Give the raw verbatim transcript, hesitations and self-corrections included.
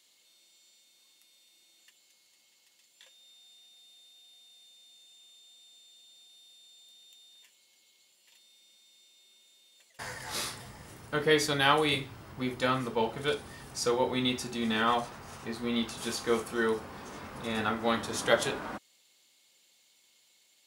Okay, so now we, we've done the bulk of it. So what we need to do now is we need to just go through, and I'm going to stretch it.